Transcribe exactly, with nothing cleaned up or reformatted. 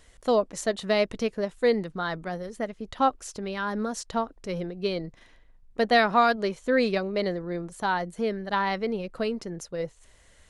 Thorpe is such a very particular friend of my brother's that if he talks to me I must talk to him again. But there are hardly three young men in the room besides him that I have any acquaintance with.